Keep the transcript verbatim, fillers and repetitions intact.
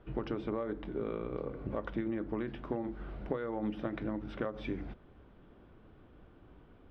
Počeo se baviti e, aktivnije politikom pojavom Stranke demokratske akcije.